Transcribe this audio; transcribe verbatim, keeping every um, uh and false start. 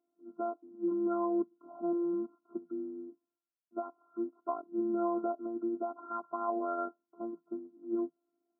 that you know tends to be that sweet spot, you know that maybe that half hour tends to, you